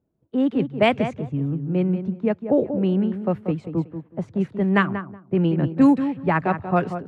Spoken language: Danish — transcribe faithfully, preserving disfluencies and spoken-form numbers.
Ikke hvad det skal hedde, men det giver god mening for Facebook at skifte navn. Det mener du, Jakob Holst